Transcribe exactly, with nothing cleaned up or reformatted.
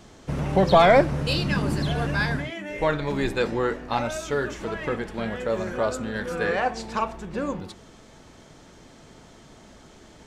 Port Byron? He knows it, Port Byron. Part of the movie is that we're on a search for the perfect wing. We're traveling across New York State. That's tough to do. It's